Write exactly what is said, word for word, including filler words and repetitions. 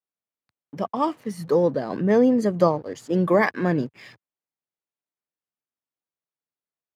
The office doled out millions of dollars in grant money